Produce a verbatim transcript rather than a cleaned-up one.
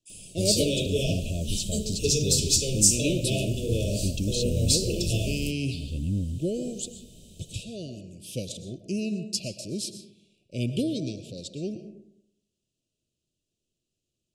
And so that uh, this industry started slowing down for a more certain time. Groves Pecan Festival in Texas, and during that festival,